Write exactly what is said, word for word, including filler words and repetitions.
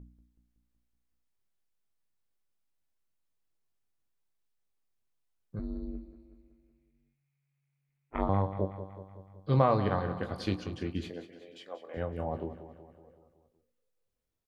음. 아 꼭 음악이랑 이렇게 같이 좀 즐기시는 편이신가 보네요, 영화도.